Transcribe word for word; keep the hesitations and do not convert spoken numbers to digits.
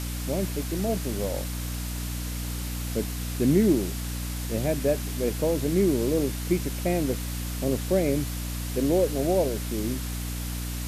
Why take the motors off? But the mule, they had that, they call it a mule, a little piece of canvas on a frame, they lower it in the water, see?